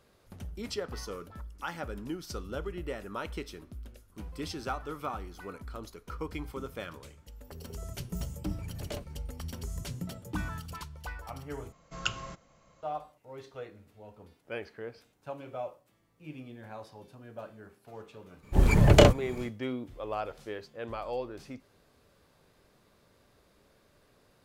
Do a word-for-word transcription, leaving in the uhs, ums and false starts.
Each episode, I have a new celebrity dad in my kitchen who dishes out their values when it comes to cooking for the family. I'm here with Stop, Royce Clayton. Welcome. Thanks, Chris. Tell me about eating in your household. Tell me about your four children. I mean, we do a lot of fish, and my oldest, he